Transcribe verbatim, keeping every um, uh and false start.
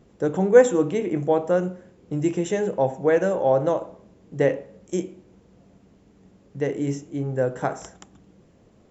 The Congress will give important indications of whether or not that it that is in the cards